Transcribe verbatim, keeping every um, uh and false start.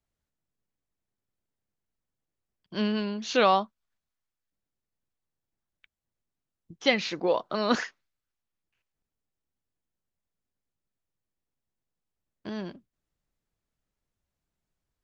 嗯，是哦，见识过，嗯嗯。